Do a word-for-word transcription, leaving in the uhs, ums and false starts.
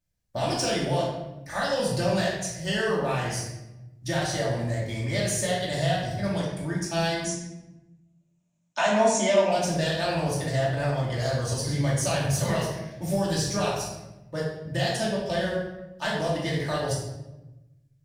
I'm going to tell you what, Carlos Dunlap terrorized Josh Allen in that game. He had a sack and a half. He hit him like three times. I know Seattle wants him back. I don't know what's going to happen. I don't want to get ahead of ourselves because he might sign him somewhere else before this drops. But that type of player, I'd love to get a Carlos